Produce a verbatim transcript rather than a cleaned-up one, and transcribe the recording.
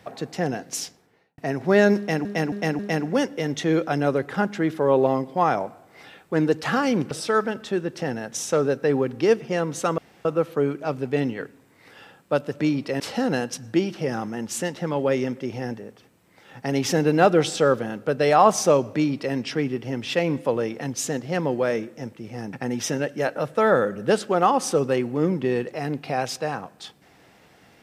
to tenants, and when and, and, and, and went into another country for a long while. When the time came, a servant to the tenants, so that they would give him some of the fruit of the vineyard. But the beat and tenants beat him and sent him away empty-handed. And he sent another servant, but they also beat and treated him shamefully and sent him away empty-handed. And he sent yet a third. This one also they wounded and cast out.